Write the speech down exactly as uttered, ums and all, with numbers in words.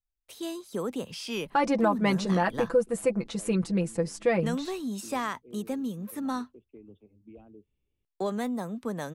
天有点事， I did not mention that because the signature seemed to me so strange. 能问一下你的名字吗？我们能不能